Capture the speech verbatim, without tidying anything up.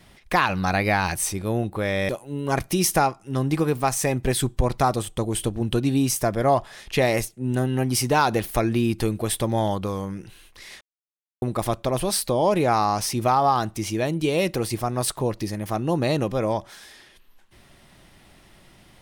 Calma ragazzi, comunque un artista non dico che va sempre supportato sotto questo punto di vista, però cioè non, non gli si dà del fallito in questo modo. Comunque ha fatto la sua storia, si va avanti, si va indietro, si fanno ascolti, se ne fanno meno, però